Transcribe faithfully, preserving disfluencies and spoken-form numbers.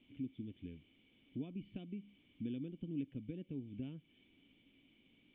תנו תשומת לב. וואבי סאבי מלמד אותנו לקבל את העובדה